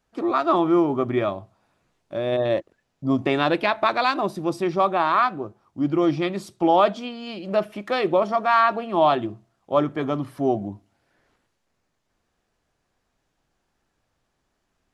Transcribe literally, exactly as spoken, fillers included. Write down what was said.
aquilo lá não, viu, Gabriel? É, não tem nada que apaga lá não. Se você joga água, o hidrogênio explode e ainda fica igual jogar água em óleo, óleo pegando fogo.